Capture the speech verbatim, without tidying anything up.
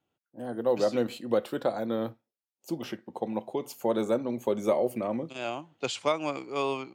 Ja, genau. Wir haben nämlich über Twitter eine zugeschickt bekommen, noch kurz vor der Sendung, vor dieser Aufnahme. Ja, das fragen wir, äh